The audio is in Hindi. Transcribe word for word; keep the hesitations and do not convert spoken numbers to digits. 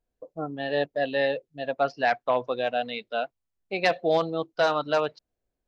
हाँ, मेरे पहले मेरे पास लैपटॉप वगैरह नहीं था। ठीक है, फोन में उतना मतलब